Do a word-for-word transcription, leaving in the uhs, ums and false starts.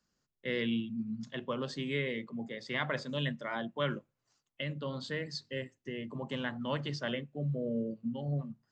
el, el pueblo sigue, como que siguen apareciendo en la entrada del pueblo. Entonces, este, como que en las noches salen como unos,